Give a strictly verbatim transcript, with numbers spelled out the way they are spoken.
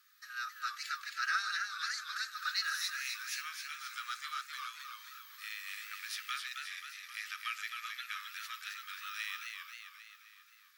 la manteca preparada, ahora hay tantas maneras de hacer. Sí, se va buscando alternativas, pero eh, lo principal es, es la parte económica donde falta es invernadero.